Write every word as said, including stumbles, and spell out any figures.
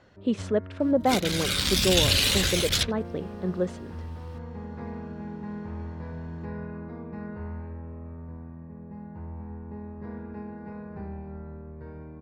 He slipped from the bed and went to the door, opened it slightly, and listened.